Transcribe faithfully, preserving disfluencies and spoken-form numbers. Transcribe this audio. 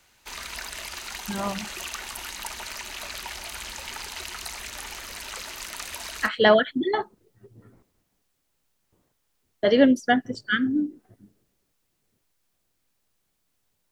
اه. احلى واحده. تقريبا ما سمعتش عنها.